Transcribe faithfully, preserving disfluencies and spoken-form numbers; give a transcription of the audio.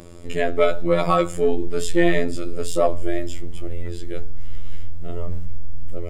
can, but we're hopeful the scans are, are sub-advanced from twenty years ago. Um,